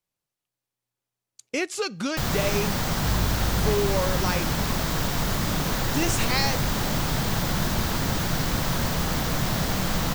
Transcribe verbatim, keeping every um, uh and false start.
It's a good day for, like, this had